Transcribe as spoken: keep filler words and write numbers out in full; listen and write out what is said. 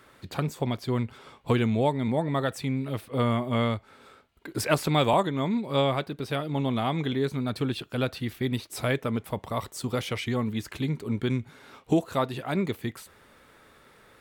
die Tanzformation heute Morgen im Morgenmagazin äh, äh, das erste Mal wahrgenommen, äh, hatte bisher immer nur Namen gelesen und natürlich relativ wenig Zeit damit verbracht zu recherchieren, wie es klingt und bin hochgradig angefixt.